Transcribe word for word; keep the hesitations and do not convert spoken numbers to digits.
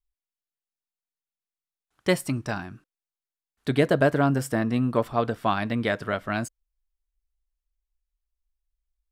Testing time. To get a better understanding of how the find and get reference